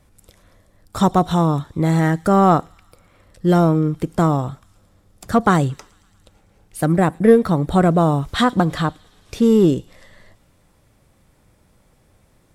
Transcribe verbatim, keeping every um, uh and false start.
คปภ.นะคะก็ลองติดต่อเข้าไปสำหรับเรื่องของพรบภาคบังคับที่